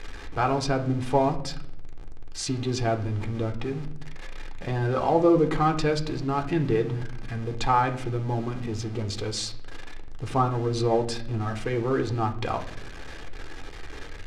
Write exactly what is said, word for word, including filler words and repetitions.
Battles had been fought, sieges had been conducted, and although the contest is not ended, and the tide for the moment is against us, the final result in our favor is not doubt.